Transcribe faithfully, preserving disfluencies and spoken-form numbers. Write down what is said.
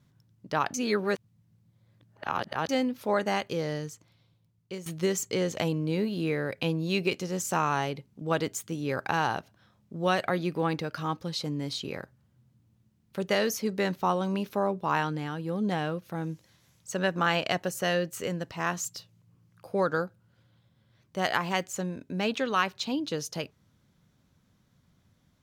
dot zero dot for that is, is this is a new year and you get to decide what it's the year of. What are you going to accomplish in this year? For those who've been following me for a while now, you'll know from some of my episodes in the past quarter that I had some major life changes take